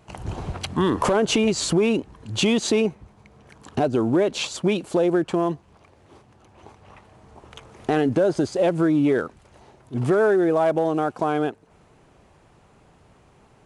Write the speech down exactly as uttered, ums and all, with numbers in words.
Mm. Crunchy, sweet, juicy, has a rich, sweet flavor to them. And it does this every year. Very reliable in our climate.